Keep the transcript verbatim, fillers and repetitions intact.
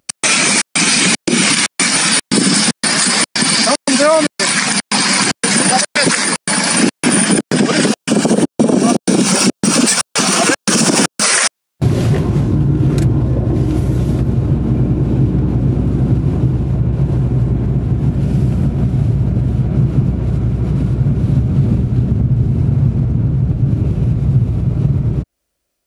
Tamam, devam et.